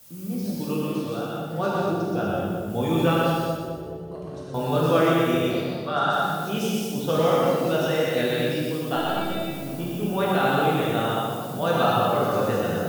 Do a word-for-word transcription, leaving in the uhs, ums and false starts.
স্কুললৈ যোৱা মই বহুত জানো, ময়ো যাওঁ অংগনবাড়ী বা ইছ ওচৰৰ স্কুল আছে এল পি স্কুল তাত, কিন্তু মই তালৈ নাযাওঁ, মই বাহঁতৰ ঘৰতে যাওঁ।